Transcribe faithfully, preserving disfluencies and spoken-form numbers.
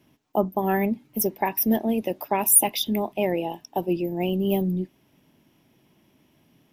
A barn is approximately the cross-sectional area of a uranium nucleus.